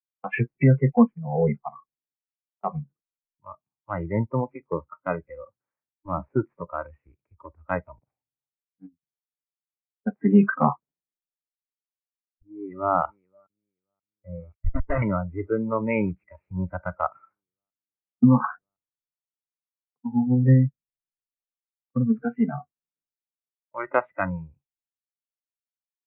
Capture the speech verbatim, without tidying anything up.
あ、出費は結婚式の方が多いのかな。多分。まあ、まあ、イベントも結構かかるけど、まあ、スーツとかあるし、結構高いかも。うん。じゃあ次行くか。次は、えー、したいのは自分の命日か死に方か。うわ。これ、これ難しいな。これ確かに、